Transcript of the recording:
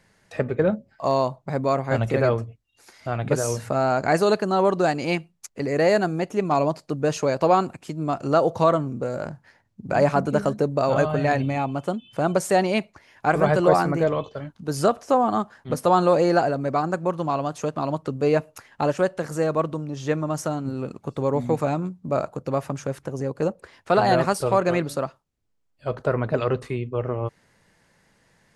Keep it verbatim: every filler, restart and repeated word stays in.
تحب كده؟ اه بحب اقرا حاجات انا كتيره كده جدا. قوي. انا كده بس قوي. فعايز اقول لك ان انا برضو يعني ايه، القرايه نمت لي المعلومات الطبيه شويه. طبعا اكيد ما لا اقارن ب... باي حد دخل اكيد. طب او اي اه كليه علميه يعني عامه، فاهم؟ بس يعني ايه، كل عارف انت واحد اللي هو كويس في عندي. مجاله اكتر يعني. بالظبط طبعا اه. مم. بس طبعا اللي هو ايه، لا لما يبقى عندك برضو معلومات، شويه معلومات طبيه على شويه تغذيه برضو من الجيم مثلا اللي كنت بروحه، مم. فاهم؟ ب... كنت بفهم شويه في التغذيه وكده. فلا طب يعني ايه حاسس اكتر حوار جميل بصراحه. إيه اكتر مجال قريت فيه بره؟